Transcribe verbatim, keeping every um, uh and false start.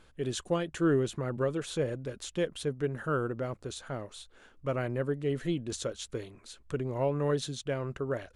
It is quite true, as my brother said, that steps have been heard about this house, but I never gave heed to such things, putting all noises down to rats.